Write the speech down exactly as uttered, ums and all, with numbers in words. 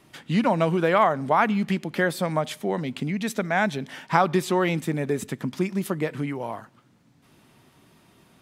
You don't know who they are, and why do you people care so much for me? Can you just imagine how disorienting it is to completely forget who you are?